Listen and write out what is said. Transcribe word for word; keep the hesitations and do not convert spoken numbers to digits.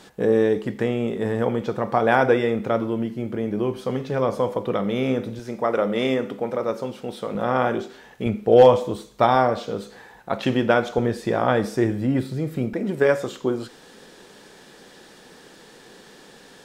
é, que tem é, realmente atrapalhado aí a entrada do microempreendedor, principalmente em relação ao faturamento, desenquadramento, contratação de funcionários, impostos, taxas, atividades comerciais, serviços, enfim, tem diversas coisas